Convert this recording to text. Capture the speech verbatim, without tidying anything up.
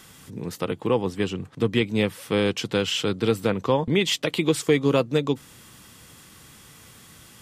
Stare Kurowo, Zwierzyn, Dobiegniew czy też Drezdenko, mieć takiego swojego radnego,